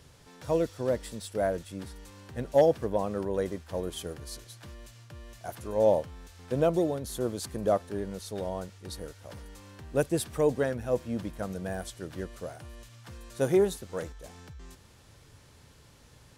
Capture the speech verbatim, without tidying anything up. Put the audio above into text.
color correction strategies, and all Pravana-related color services. After all, the number one service conductor in a salon is hair color. Let this program help you become the master of your craft. So here's the breakdown.